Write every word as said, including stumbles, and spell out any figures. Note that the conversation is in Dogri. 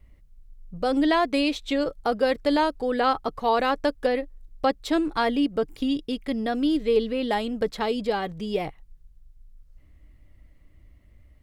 बंगलादेश च अगरतला कोला अखौरा तक्कर पच्छम आह्‌ली बक्खी इक नमीं रेलवे लाइन बछाई जा'रदी ऐ।